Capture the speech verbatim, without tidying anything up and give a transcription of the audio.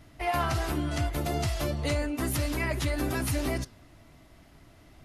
Endi senga kelmasin